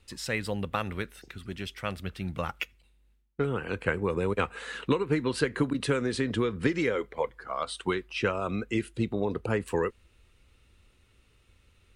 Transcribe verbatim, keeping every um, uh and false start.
It saves on the bandwidth because we're just transmitting black. Right, okay, well, there we are. A lot of people said, could we turn this into a video podcast, which, um, if people want to pay for it,